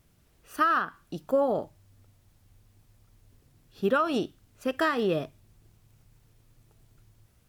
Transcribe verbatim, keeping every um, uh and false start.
さあ行こう。広い世界へ。